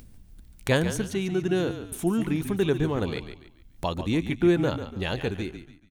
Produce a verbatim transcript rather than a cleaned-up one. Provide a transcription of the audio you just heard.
Cancel ചെയ്യുന്നതിന് full refund ലഭ്യമാണല്ലേ? പകുതിയേ കിട്ടൂ എന്നാ ഞാൻ കരുതിയെ.